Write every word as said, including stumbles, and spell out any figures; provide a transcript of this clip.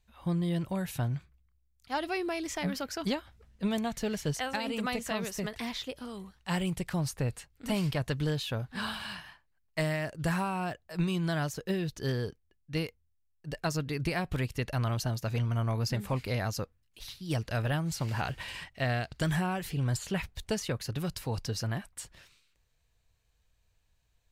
Hon är ju en orphan. Ja, det var ju Miley Cyrus också. Ja, men naturligtvis. Alltså, är inte Miley Cyrus, konstigt? Men Ashley O. Är det inte konstigt? Tänk att det blir så. Eh, det här mynnar alltså ut i... Det, det, alltså det, det är på riktigt en av de sämsta filmerna någonsin. Mm. Folk är alltså helt överens om det här. Eh, den här filmen släpptes ju också, det var tjugohundraett.